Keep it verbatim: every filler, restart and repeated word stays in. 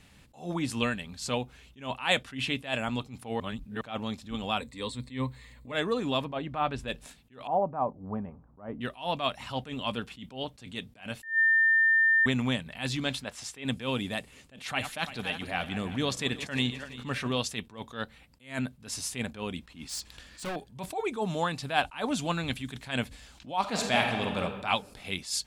always learning. So, you know, I appreciate that, and I'm looking forward, God willing, to doing a lot of deals with you. What I really love about you, Bob, is that you're all about winning, right? You're all about helping other people to get benefit. Win-win. As you mentioned, that sustainability, that that trifecta that you have, you know, real estate attorney, commercial real estate broker, and the sustainability piece. So before we go more into that, I was wondering if you could kind of walk us back a little bit about PACE.